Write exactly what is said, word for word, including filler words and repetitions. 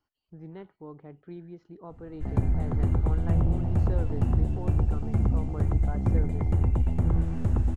The network had previously operated as an online-only service before becoming a multicast service.